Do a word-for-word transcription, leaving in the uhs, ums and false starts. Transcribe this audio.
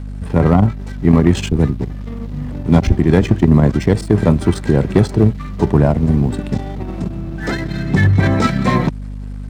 Ферран и Морис Шевалье. В нашей передаче принимают участие французские оркестры популярной музыки.